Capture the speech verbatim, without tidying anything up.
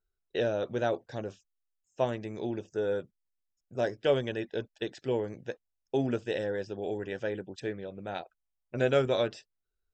uh, without kind of finding all of the, like going and uh, exploring the, all of the areas that were already available to me on the map. And I know that I'd